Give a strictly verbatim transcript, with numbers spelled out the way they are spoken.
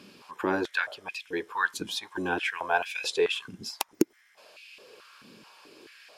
comprise documented reports of supernatural manifestations.